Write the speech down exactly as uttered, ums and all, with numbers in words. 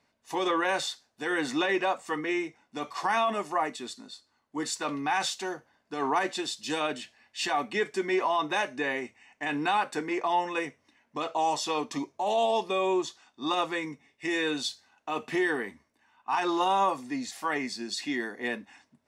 For the rest, there is laid up for me the crown of righteousness, which the Master, the righteous judge, shall give to me on that day, and not to me only, but also to all those loving his appearing. I love these phrases here in